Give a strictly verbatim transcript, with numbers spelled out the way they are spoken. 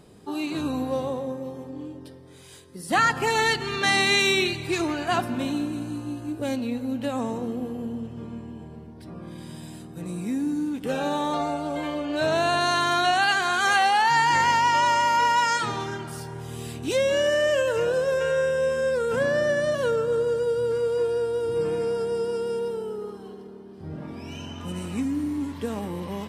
You won't, 'cause I could make you love me when you don't, when you don't, you. When you don't.